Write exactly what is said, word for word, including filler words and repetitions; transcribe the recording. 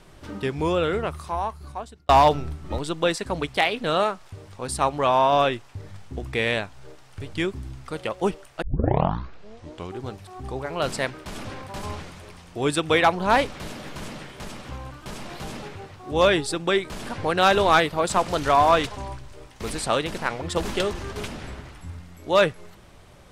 Trời mưa là rất là khó khó sinh tồn. Bọn zombie sẽ không bị cháy nữa. Thôi xong rồi. Ok, phía trước có chỗ. Ui, trời, để mình cố gắng lên xem. Ui, zombie đông thế. Ui, zombie khắp mọi nơi luôn rồi. Thôi xong mình rồi. Mình sẽ xử những cái thằng bắn súng trước. Ui,